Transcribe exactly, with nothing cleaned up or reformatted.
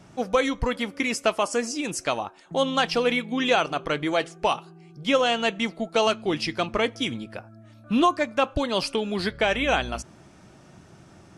В бою против Кристофа Сазинского он начал регулярно пробивать в пах, делая набивку колокольчиком противника. Но когда понял, что у мужика реально